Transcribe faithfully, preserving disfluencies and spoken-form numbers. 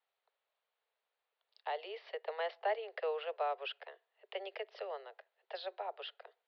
Алиса, это моя старенькая уже бабушка. Это не котенок, это же бабушка.